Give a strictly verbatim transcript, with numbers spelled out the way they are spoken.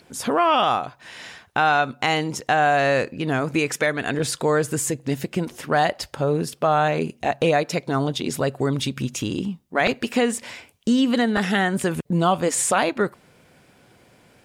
Hurrah! Um, and, uh, you know, the experiment underscores the significant threat posed by uh, A I technologies like WormGPT, right? Because even in the hands of novice cyber